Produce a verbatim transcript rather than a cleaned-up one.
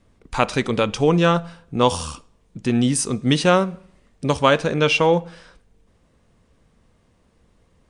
Patrick und Antonia, noch Denise und Micha noch weiter in der Show.